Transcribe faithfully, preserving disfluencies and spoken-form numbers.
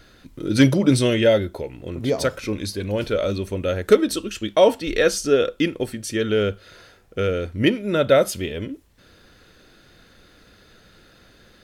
sind gut ins neue Jahr gekommen. Und wir zack, auch. Schon ist der neunte. Also von daher können wir zurückspringen auf die erste inoffizielle äh, Mindener Darts-W M.